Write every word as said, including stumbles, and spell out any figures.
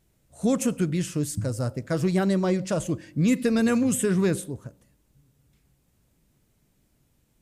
Хочу тобі щось сказати. Кажу, я не маю часу. Ні, ти мене мусиш вислухати.